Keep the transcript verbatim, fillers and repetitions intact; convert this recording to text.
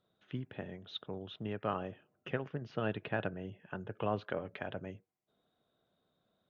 Fee-paying schools nearby: Kelvinside Academy and the Glasgow Academy.